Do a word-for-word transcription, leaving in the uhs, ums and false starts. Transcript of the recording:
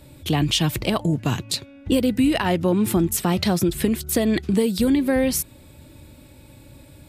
Landschaft erobert. Ihr Debütalbum von zweitausendfünfzehn, The Universe